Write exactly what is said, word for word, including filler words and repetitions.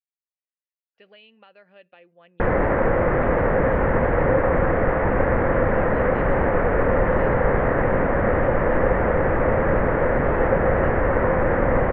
Delaying motherhood by one year.